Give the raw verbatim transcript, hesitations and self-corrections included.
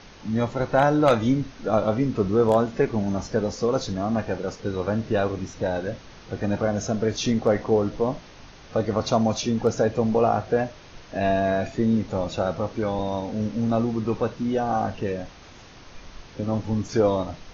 Mio fratello ha vinto, ha vinto due volte con una scheda sola, c'è mia nonna che avrà speso venti euro di schede, perché ne prende sempre cinque al colpo, perché facciamo cinque sei tombolate, è finito, cioè è proprio un, una ludopatia che, che non funziona.